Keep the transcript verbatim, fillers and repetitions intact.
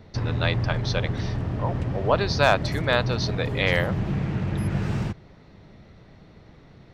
in the nighttime setting. Oh, well, what is that? Two mantas in the air.